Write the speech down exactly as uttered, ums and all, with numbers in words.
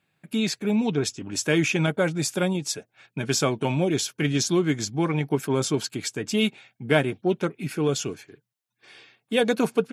Какие искры мудрости, блистающие на каждой странице, написал Том Моррис в предисловии к сборнику философских статей «Гарри Поттер и философия». Я готов подписать